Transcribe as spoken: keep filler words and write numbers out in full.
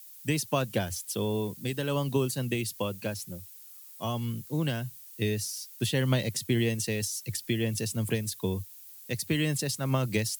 Days Podcast. So, may dalawang goals ang Days Podcast, no? Um, una is to share my experiences, experiences ng friends ko, experiences ng mga guests